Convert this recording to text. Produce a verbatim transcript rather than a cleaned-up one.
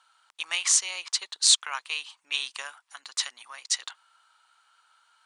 Emaciated, scraggy, meagre, and attenuated.